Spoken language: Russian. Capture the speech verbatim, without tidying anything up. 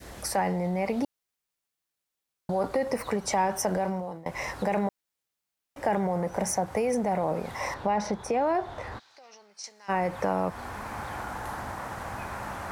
сексуальной энергии, работают и включаются гормоны. Гормоны, гормоны красоты и здоровья. Ваше тело тоже начинает